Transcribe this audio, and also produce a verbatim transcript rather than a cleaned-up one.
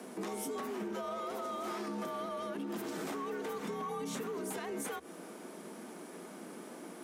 Uzun dağlar, durdu koşu sen